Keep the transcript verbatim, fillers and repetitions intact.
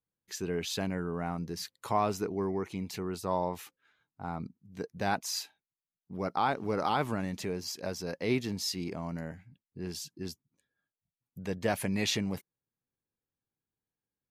that are centered around this cause that we're working to resolve. Um, th- that's what I what I've run into as as an agency owner is is the definition with